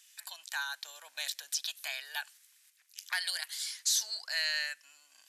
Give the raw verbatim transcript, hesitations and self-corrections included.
raccontato Roberto Zichettella. Allora, su eh,